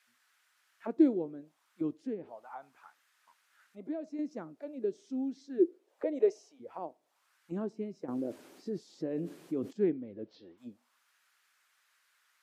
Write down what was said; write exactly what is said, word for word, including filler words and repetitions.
他对我们有最好的安排。你不要先想跟你的舒适、跟你的喜好，你要先想的是神有最美的旨意。